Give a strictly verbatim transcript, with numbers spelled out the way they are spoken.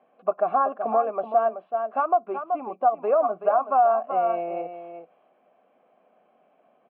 בקהל, כמו למשל, כמה ביצים מותר ביום, אז זהבה